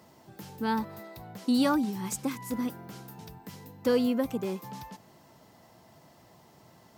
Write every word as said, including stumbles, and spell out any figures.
はいよいよ明日発売というわけで